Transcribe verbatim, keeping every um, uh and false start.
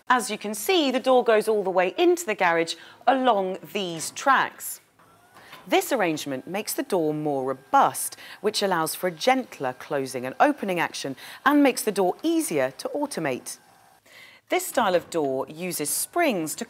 As you can see, the door goes all the way into the garage along these tracks. This arrangement makes the door more robust, which allows for a gentler closing and opening action and makes the door easier to automate. This style of door uses springs to